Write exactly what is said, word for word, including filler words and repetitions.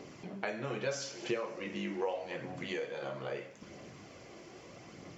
I don't know, it just felt really wrong and weird, and I'm like,